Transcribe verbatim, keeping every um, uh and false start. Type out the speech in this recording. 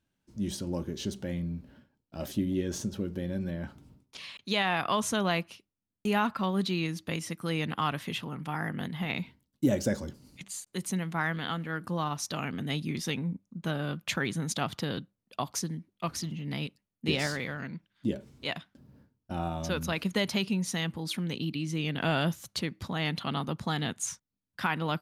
used to look. It's just been a few years since we've been in there. Yeah. Also, like, the arcology is basically an artificial environment. Hey. Yeah, exactly. It's it's an environment under a glass dome, and they're using the trees and stuff to oxygen oxygenate the yes. area. And yeah, yeah. Um, so it's like if they're taking samples from the E D Z and Earth to plant on other planets, kind of like